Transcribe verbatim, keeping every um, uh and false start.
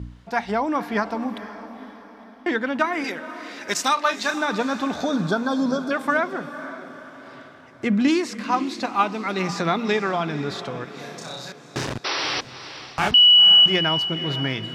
You're going to die here. It's not like Jannah, Jannatul Khuld. Jannah, you live there forever. Iblis comes to Adam alayhi salam later on in this story. The announcement was made.